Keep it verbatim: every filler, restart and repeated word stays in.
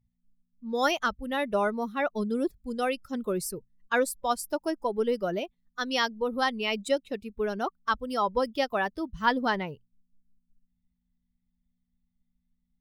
মই আপোনাৰ দৰমহাৰ অনুৰোধ পুনৰীক্ষণ কৰিছো আৰু স্পষ্টকৈ ক'বলৈ গলে আমি আগবঢ়োৱা ন্যায্য ক্ষতিপূৰণক আপুনি অৱজ্ঞা কৰাটো ভাল হোৱা নাই।